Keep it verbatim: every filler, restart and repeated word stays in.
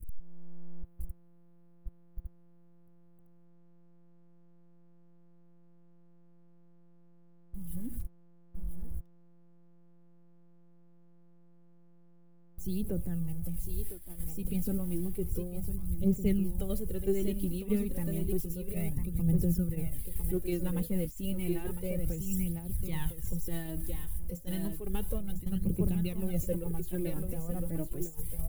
Sí, totalmente. Sí, totalmente. Sí, pienso lo mismo que tú. Sí, es el, todo se trata del equilibrio y también pues eso que, que comentas sobre lo que es la magia del cine, el arte, pues ya, o sea, ya están en un formato, no entiendo por qué cambiarlo y hacerlo más relevante ahora, pero pues